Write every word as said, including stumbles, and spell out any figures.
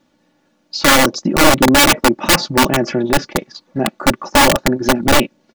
So it's the only grammatically possible answer in this case, and that could claw off an exam eight.